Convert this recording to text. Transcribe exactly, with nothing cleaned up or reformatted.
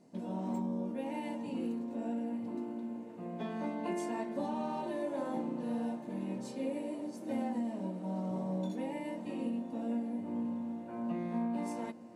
already burned. It's like water under bridges that have already burned. It's like